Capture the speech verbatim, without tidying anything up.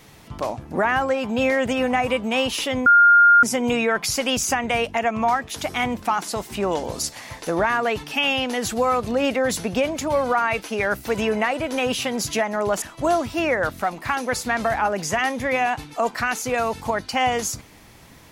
Rallied near the United Nations in New York City Sunday at a march to end fossil fuels. The rally came as world leaders begin to arrive here for the United Nations General Assembly. We'll hear from Congressmember Alexandria Ocasio-Cortez.